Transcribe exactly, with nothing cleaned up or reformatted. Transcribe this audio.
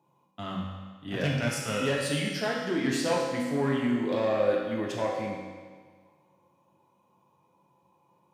Um, yeah. I think that's the... Yeah, so you tried to do it yourself before you uh, you were talking